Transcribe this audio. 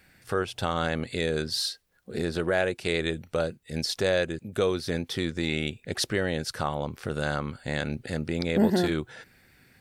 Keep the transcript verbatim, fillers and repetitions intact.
first time is is eradicated, but instead it goes into the experience column for them, and, and being able mm-hmm. to